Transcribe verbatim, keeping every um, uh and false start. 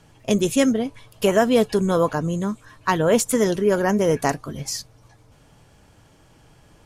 En diciembre quedó abierto un nuevo camino al oeste del río Grande de Tárcoles.